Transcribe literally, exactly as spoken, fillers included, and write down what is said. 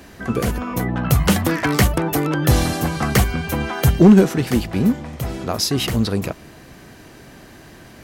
Unhöflich wie ich bin, lasse ich unseren Gast